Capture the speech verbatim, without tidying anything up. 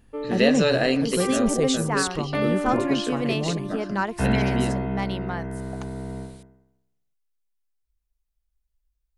Wer soll eigentlich Listening session was from He felt rejuvenation he had not experienced in many months.